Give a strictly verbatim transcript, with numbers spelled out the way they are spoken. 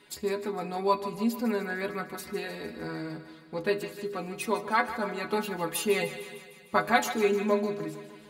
После этого, ну вот, единственное, наверное, после э, вот этих, типа, ну чё, как там, я тоже вообще, пока что я не могу представить.